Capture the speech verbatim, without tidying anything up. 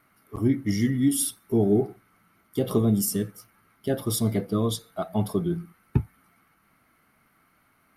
Rue Julius Oraud, quatre-vingt-dix-sept, quatre cent quatorze à Entre-Deux